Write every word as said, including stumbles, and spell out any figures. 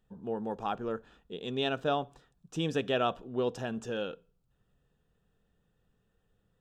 more more popular in the N F L. Teams that get up will tend to